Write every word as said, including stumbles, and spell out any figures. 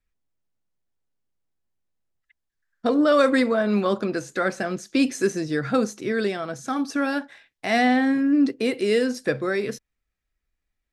Hello, everyone. Welcome to Starsound Speaks. This is your host, Irliana Samsara, and it is February